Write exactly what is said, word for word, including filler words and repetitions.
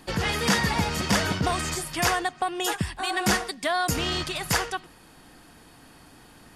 Most just can't run up on me. Mean I'm not the dummy. Getting swept up.